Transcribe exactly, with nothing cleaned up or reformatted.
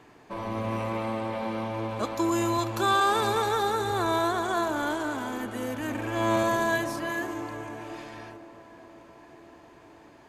اقوي وقادر الرازق